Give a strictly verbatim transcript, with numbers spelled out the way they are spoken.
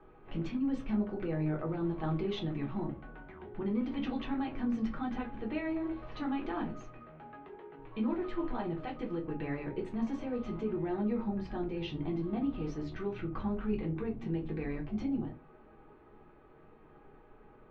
continuous chemical barrier around the foundation of your home. When an individual termite comes into contact with the barrier, the termite dies. In order to apply an effective liquid barrier, it's necessary to dig around your home's foundation and in many cases drill through concrete and brick to make the barrier continuous.